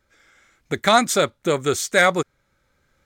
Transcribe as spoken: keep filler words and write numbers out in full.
The concept of establishing